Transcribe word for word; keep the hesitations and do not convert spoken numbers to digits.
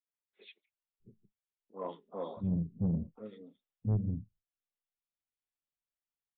어, 어. 음, 음, 음, 음.